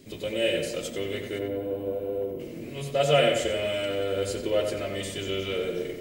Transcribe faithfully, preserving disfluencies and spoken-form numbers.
To to nie jest, aczkolwiek no, zdarzają się sytuacje na mieście, że, że